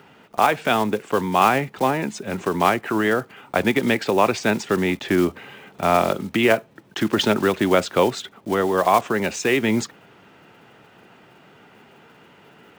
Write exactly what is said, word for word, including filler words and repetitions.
I found that for my clients and for my career, I think it makes a lot of sense for me to uh, be at two percent Realty West Coast, where we're offering a savings